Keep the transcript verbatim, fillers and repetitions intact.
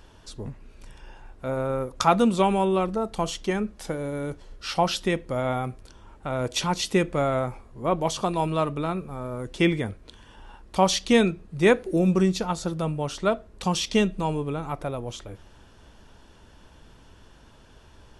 Qadim zamonlarda Toshkent Shoshtepa, Chachtepa va boshqa nomlar bilan kelgan. Toshkent deb o'n birinchi asrdan boshlab Toshkent nomi bilan atala boshlaydi.